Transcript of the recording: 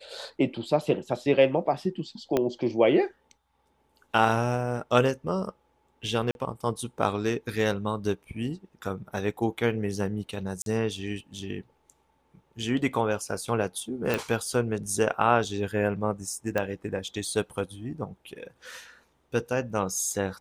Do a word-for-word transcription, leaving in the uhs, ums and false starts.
Et tout ça, c'est, ça s'est réellement passé, tout ça, ce, qu'on- ce que je voyais. Ah, honnêtement, j'en ai pas entendu parler réellement depuis, comme avec aucun de mes amis canadiens, j'ai eu, j'ai, j'ai eu des conversations là-dessus, mais personne me disait, ah, j'ai réellement décidé d'arrêter d'acheter ce produit, donc euh, peut-être dans certains